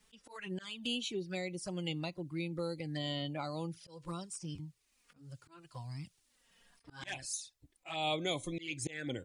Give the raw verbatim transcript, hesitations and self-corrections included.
eighty-four to ninety, she was married to someone named Michael Greenberg, and then our own Phil Bronstein from the Chronicle, right? Uh, yes. Uh, no, from the Examiner.